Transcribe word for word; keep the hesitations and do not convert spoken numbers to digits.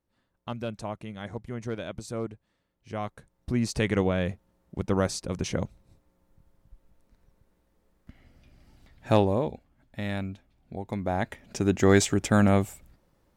I'm done talking. I hope you enjoy the episode. Jacques, please take it away with the rest of the show. Hello, and welcome back to the joyous return of